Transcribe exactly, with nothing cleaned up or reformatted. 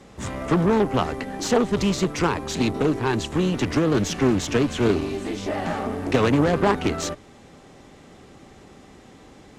From Roll Plug, self-adhesive tracks leave both hands free to drill and screw straight through. Go anywhere brackets.